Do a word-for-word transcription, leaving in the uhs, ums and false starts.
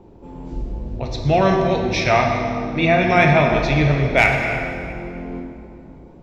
What's more important, Shaw? Me having my helmet or you having back?